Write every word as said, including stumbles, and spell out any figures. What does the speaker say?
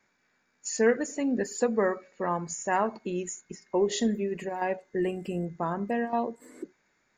Servicing the suburb from south-east is Ocean View Drive, linking Barnborough to